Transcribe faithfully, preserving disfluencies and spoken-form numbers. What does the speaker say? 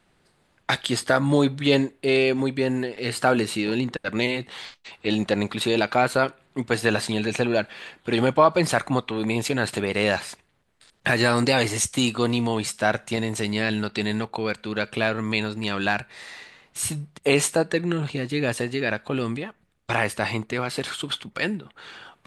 Aquí está muy bien, eh, muy bien establecido el internet, el internet inclusive de la casa, y pues de la señal del celular. Pero yo me puedo pensar, como tú mencionaste, veredas. Allá donde a veces Tigo ni Movistar tienen señal, no tienen no cobertura, claro, menos ni hablar. Si esta tecnología llegase a llegar a Colombia, para esta gente va a ser estupendo.